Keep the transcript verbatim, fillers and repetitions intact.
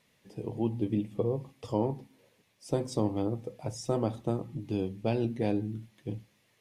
Route de Villefort, trente, cinq cent vingt à Saint-Martin-de-Valgalgues